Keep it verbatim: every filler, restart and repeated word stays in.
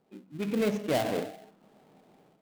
Weakness क्या है?